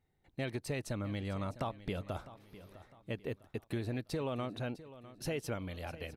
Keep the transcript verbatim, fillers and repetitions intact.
neljäkymmentäseitsemän miljoonaa tappiota. Että et, et kyllä se nyt silloin on sen seitsemän miljardin